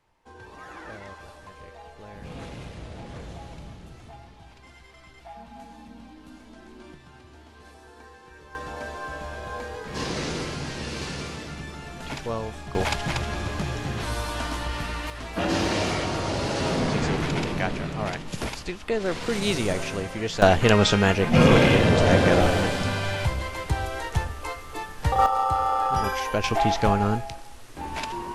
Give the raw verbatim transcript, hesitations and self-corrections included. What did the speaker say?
twelve. Cool. Gotcha. Alright. These guys are pretty easy, actually, if you just uh, hit them with some magic. Specialties going on.